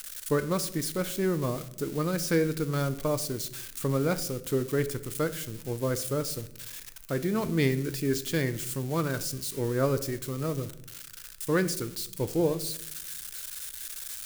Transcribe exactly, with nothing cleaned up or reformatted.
For it must be specially remarked that when I say that a man passes from a lesser to a greater perfection, or vice versa, I do not mean that he is changed from one essence or reality to another. For instance, a horse,